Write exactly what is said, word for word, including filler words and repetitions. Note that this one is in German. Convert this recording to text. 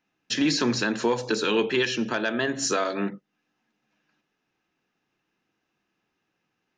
Entschließungsentwurf des Europäischen Parlaments sagen.